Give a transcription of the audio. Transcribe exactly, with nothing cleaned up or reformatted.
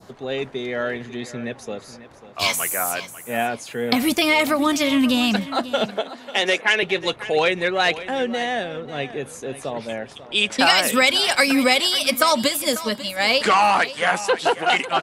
The Blade, they are introducing nip slips. Oh my god. Yeah, that's true. Everything I ever wanted in a game. And they kind of give LaCoy, and they're like, oh no. Like, it's it's all there. You guys ready? Are you ready? It's all business with me, right? God, yes. I'm just waiting on